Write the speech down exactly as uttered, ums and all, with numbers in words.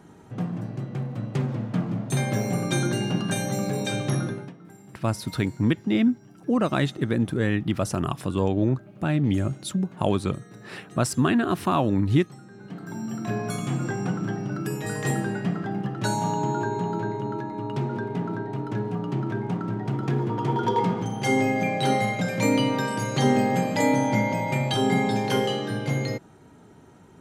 Was zu trinken mitnehmen oder reicht eventuell die Wassernachversorgung bei mir zu Hause? Was meine Erfahrungen hier